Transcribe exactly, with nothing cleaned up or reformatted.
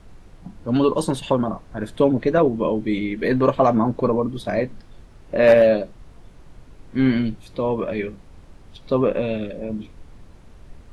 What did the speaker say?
هم دول اصلا صحاب الملعب، عرفتهم وكده، وبقوا بي- بقيت بروح العب معاهم كوره برضو ساعات. آه. م- م، في الطوابق، ايوه. في الطوابق. آه.